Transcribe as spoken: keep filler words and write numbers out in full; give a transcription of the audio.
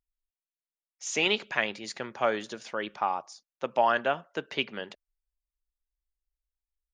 Scenic paint is composed of three parts: the binder, the pigment,